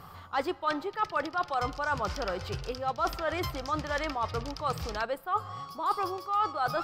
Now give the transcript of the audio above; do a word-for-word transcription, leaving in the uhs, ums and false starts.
आज पंजिका पढ़ा परंपरा रही। अवसर में श्रीमंदिर में महाप्रभु सुनावेश महाप्रभु द्वादश